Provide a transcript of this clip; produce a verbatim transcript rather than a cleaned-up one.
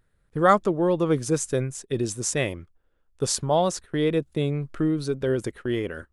Throughout the world of existence, it is the same. The smallest created thing proves that there is a creator.